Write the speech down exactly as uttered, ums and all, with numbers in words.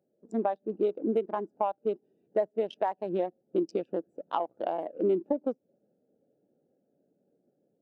zum Beispiel geht, um den Transport geht, dass wir stärker hier den Tierschutz auch äh, in den Fokus